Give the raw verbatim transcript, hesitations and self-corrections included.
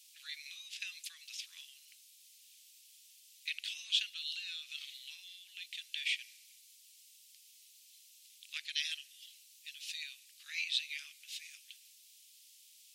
remove him from the throne, and cause him to live in a lowly condition, like an animal in a field, grazing out in a field.